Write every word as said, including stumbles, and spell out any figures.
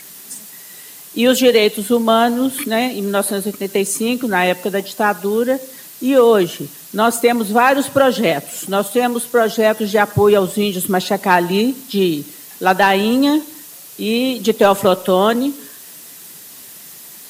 E os direitos humanos, né, em mil novecentos e oitenta e cinco, na época da ditadura, e hoje nós temos vários projetos. Nós temos projetos de apoio aos índios Machacali, de Ladainha e de Teoflotone.